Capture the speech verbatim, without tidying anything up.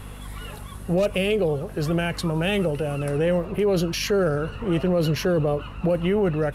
what angle is the maximum angle down there. They weren't, he wasn't sure, Ethan wasn't sure about what you would recommend.